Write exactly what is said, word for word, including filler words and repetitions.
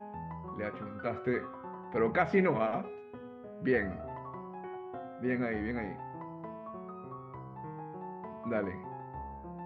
Le achuntaste, pero casi no, ¿ah? Bien. Bien ahí, bien ahí. Dale.